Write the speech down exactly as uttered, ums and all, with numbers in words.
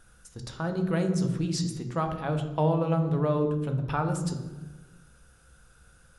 The tiny grains of wheat as they dropped out all along the road from the palace to them.